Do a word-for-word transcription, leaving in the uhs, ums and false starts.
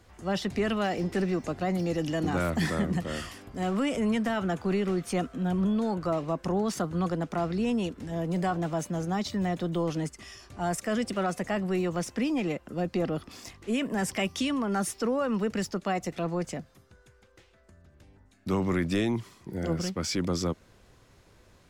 Ваше первое интервью, по крайней мере, для нас. Да, да, да. Вы недавно курируете много вопросов, много направлений. Недавно вас назначили на эту должность. Скажите, пожалуйста, как вы ее восприняли, во-первых, и с каким настроем вы приступаете к работе? Добрый день. Добрый. Спасибо за